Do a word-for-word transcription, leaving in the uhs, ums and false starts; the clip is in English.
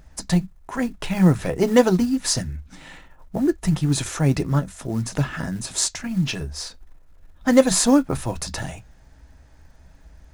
to take great care of it. It never leaves him. One would think he was afraid it might fall into the hands of strangers. I never saw it before today."